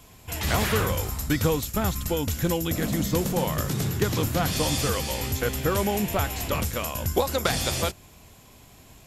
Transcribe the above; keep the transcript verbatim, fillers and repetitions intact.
Althero, because fast boats can only get you so far. Get the facts on pheromones at pheromone facts dot com. Welcome back to Fun.